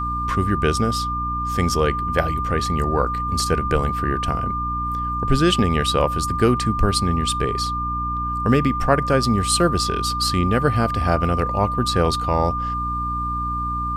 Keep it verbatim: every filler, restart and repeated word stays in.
improve your business, things like value pricing your work instead of billing for your time, or positioning yourself as the go-to person in your space, or maybe productizing your services so you never have to have another awkward sales call